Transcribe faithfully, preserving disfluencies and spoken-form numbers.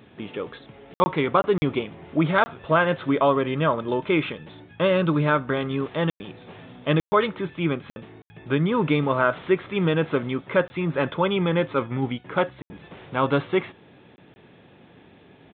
these jokes. Okay, about the new game. We have planets we already know and locations, and we have brand new enemies. And according to Stevenson, the new game will have sixty minutes of new cutscenes and twenty minutes of movie cutscenes. Now the six